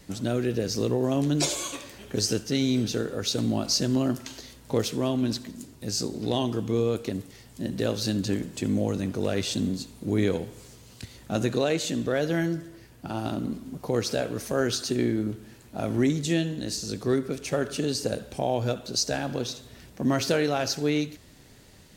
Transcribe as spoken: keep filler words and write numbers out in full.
It was noted as Little Romans because the themes are, are somewhat similar. Of course, Romans is a longer book and, and it delves into to more than Galatians will. Uh, the Galatian brethren, um, of course, that refers to a region. This is a group of churches that Paul helped establish. From our study last week,